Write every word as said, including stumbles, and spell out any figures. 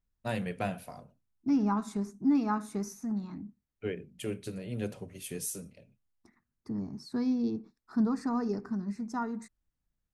那也没办法了。那也要学，那也要学四年。对，就只能硬着头皮学四年。对，所以很多时候也可能是教育。